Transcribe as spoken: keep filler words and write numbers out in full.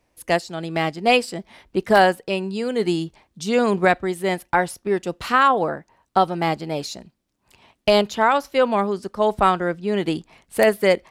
discussion on imagination, because in Unity, June represents our spiritual power of imagination. And Charles Fillmore, who's the co-founder of Unity, says that